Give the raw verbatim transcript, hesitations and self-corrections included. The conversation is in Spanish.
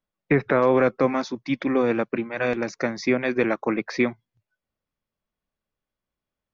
Esta obra toma su título de la primera de las canciones de la colección.